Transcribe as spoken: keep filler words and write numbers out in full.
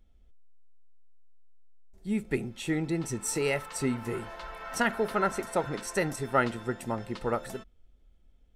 You've been tuned into T F T V. Tackle Fanatics stock an extensive range of Ridge Monkey products that